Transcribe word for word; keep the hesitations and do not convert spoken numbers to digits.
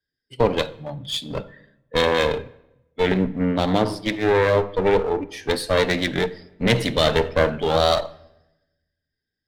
Soracaktım onun dışında. Eee, böyle namaz gibi veyahut da böyle oruç vesaire gibi net ibadetler, dua